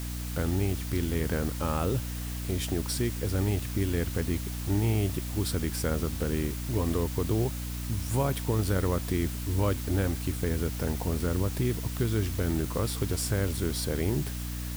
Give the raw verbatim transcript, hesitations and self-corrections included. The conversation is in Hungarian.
négy pilléren áll és nyugszik, ez a négy pillér pedig négy huszadik századbeli gondolkodó, vagy konzervatív, vagy nem kifejezetten konzervatív. A közös bennük az, hogy a szerző szerint